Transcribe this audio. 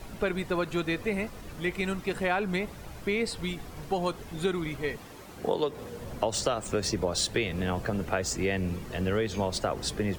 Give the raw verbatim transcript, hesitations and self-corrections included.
पर भी तवज्जो देते हैं, लेकिन उनके ख्याल में पेस भी बहुत ज़रूरी है। Well, look, I'll start firstly by spin and I'll come to pace at the end, and the reason why I'll start with spin is